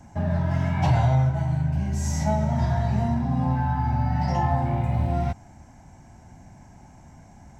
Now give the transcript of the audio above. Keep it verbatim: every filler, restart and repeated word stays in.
변하겠어요.